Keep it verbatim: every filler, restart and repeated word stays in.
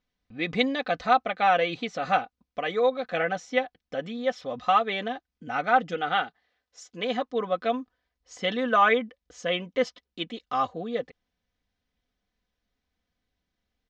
विभिन्नकथाप्रकारैः सह प्रयोगकरणस्य तदीयस्वभावेन नागार्जुनः स्नेहपूर्वकं सेल्युलोयिड् सैंटिस्ट् इति आहूयते।